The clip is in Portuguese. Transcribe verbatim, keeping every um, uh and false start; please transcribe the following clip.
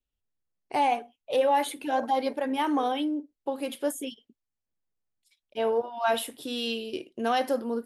É, eu acho que eu daria pra minha mãe, porque, tipo assim, eu acho que não é todo mundo